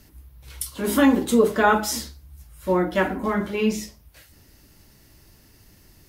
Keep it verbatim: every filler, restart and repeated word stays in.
So we find the Two of Cups for Capricorn, please.